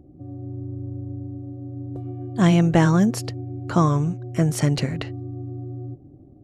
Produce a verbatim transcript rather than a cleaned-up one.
I am balanced, calm, and centered.